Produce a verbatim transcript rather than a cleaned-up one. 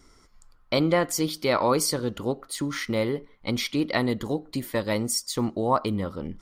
Ändert sich der äußere Druck zu schnell, entsteht eine Druckdifferenz zum Ohrinneren.